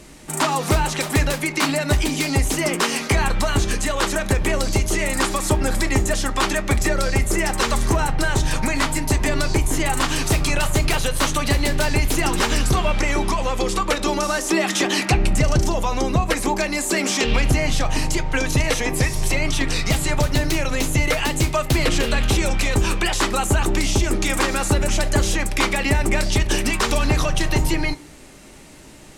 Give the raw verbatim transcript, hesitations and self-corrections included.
Полраж, как Виновитый, Лена и Енисей. Карт-бланш, делать рэп для белых детей, не способных видеть, где ширпотреб и где раритет. Это вклад наш, мы летим тебе на бите. Но всякий раз мне кажется, что я не долетел. Я снова брею голову, чтобы думалось легче. Как делать флоу, волну, новый звук, а не same shit. Мы те еще, тип людей, жить, птенчик. Я сегодня мирный, стереотипов меньше. Так chill, kid, пляж в глазах песчинки. Время совершать ошибки, кальян горчит. Никто не хочет идти меня.